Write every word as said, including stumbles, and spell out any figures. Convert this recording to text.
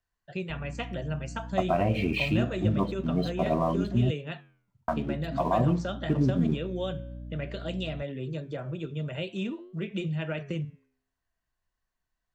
Khi nào mày xác định là mày sắp thi, còn nếu bây giờ mày chưa cần thi á, chưa thi liền á, thì mày nên không nên học sớm, tại học sớm thì dễ quên. Thì mày cứ ở nhà mày luyện dần dần, ví dụ như mày thấy yếu reading hay writing